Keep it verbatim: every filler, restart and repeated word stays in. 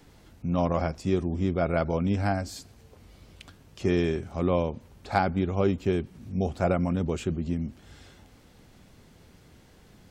ناراحتی روحی و روانی هست که حالا تعبیرهایی که محترمانه باشه بگیم